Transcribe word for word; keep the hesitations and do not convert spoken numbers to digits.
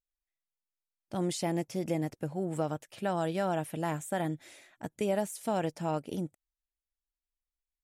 De känner tydligen ett behov av att klargöra för läsaren att deras företag inte